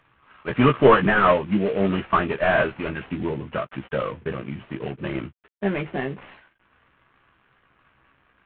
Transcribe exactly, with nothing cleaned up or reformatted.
If you look for it now, you will only find it as the Undersea World of Jacques Cousteau. They don't use the old name. That makes sense.